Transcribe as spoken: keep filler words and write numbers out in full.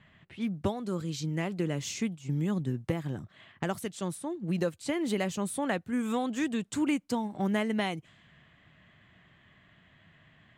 puis bande originale de la chute du mur de Berlin. Alors cette chanson, Wind of Change, est la chanson la plus vendue de tous les temps en Allemagne.